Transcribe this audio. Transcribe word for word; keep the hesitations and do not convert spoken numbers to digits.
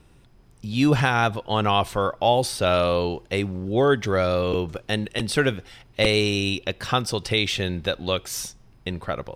you have on offer also a wardrobe and, and sort of a, a consultation that looks incredible.